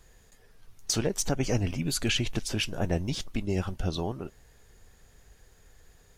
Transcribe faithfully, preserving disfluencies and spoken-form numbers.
Zuletzt habe ich eine Liebesgeschichte zwischen einer nicht-binären Person